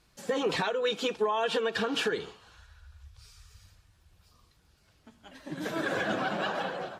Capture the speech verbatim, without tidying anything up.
Think, how do we keep Raj in the country?